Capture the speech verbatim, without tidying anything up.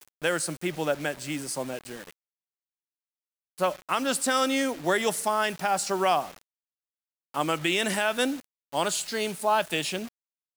there were some people that met Jesus on that journey. So I'm just telling you where you'll find Pastor Rob. I'm going to be in heaven on a stream fly fishing.